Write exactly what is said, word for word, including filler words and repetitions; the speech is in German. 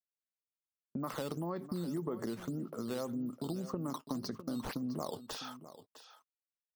Nach erneuten Übergriffen werden Rufe nach Konsequenzen laut.